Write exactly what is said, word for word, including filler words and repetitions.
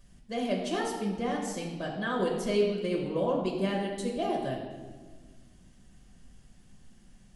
They had just been dancing, but now at table they will all be gathered together.